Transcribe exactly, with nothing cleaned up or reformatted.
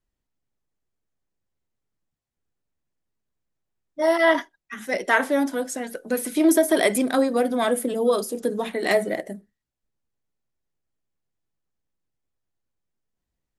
ياه. عارفه تعرفي انا اتفرجت على، بس في مسلسل قديم قوي برضو معروف اللي هو أسطورة البحر الأزرق ده.